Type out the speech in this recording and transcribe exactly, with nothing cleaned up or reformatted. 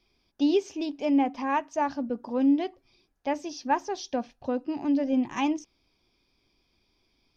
Dies liegt in der Tatsache begründet, dass sich Wasserstoffbrücken unter den einzelnen